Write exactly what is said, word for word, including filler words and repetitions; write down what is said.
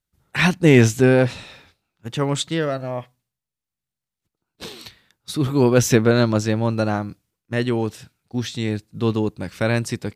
Hát nézd, hogyha most nyilván a szurkoló beszélben nem azért mondanám Megyót, Kusnyírt, Dodót, meg Ferencit,